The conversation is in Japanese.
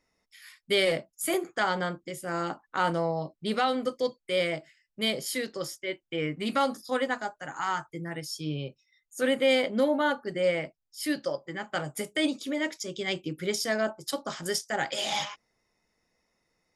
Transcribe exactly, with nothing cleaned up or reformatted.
で、センターなんてさ、あの、リバウンド取って、ね、シュートしてって、リバウンド取れなかったら、あーってなるし、それでノーマークでシュートってなったら絶対に決めなくちゃいけないっていうプレッシャーがあって、ちょっと外したら、えー